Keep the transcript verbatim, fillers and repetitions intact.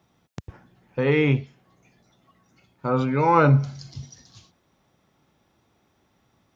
Hey, how's it going?